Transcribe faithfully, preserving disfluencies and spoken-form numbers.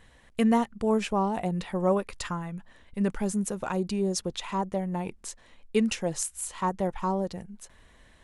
In that bourgeois and heroic time, in the presence of ideas which had their knights, interests had their paladins.